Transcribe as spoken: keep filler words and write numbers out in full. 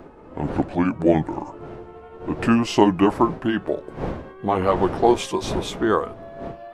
and complete wonder. The two so different people might have a closeness of spirit